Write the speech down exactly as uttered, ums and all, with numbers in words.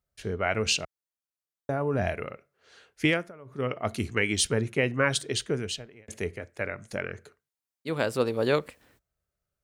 fővárosa. Például erről. Fiatalokról, akik megismerik egymást, és közösen értéket teremtenek. Juhász Zoli vagyok.